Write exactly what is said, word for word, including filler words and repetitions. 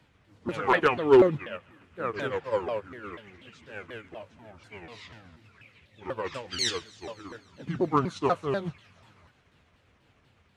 Let's go down the road here. Down the road here. Expand it lots more stuff. Whatever I don't need us, so here. And people bring stuff in.